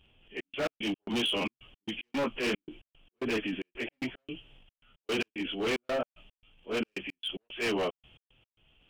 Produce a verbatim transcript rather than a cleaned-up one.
exact information, we cannot tell whether it is a technical, whether it is weather, whether it is whatever.